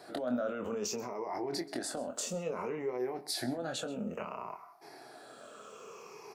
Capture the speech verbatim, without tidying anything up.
또한 나를 보내신 아버지께서 친히 나를 위하여 증언하셨느니라.